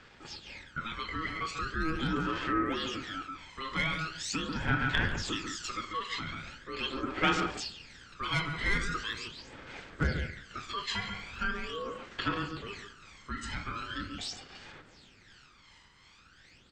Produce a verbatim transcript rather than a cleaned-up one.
seem to have access to the filter because we're present. We haven't used the filter. But the filter currently we haven't used.